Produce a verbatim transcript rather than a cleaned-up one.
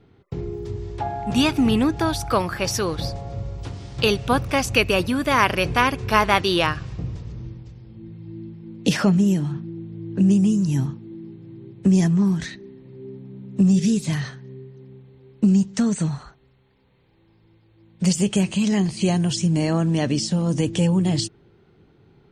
Diez minutos con Jesús, el podcast que te ayuda a rezar cada día. Hijo mío, mi niño, mi amor, mi vida, mi todo. Desde que aquel anciano Simeón me avisó de que una